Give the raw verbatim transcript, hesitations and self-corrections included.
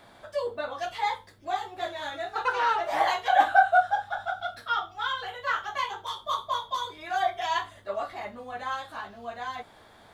จูบแบบว่ากระแทกแว่นกันไงเนี่ยกระแทกกระแทกกันขำมากเลยนะกระแทกกันปอกปอกปอกปอกอย่างนี้เลยแกแต่ว่าแขนนัวได้ขานัวได้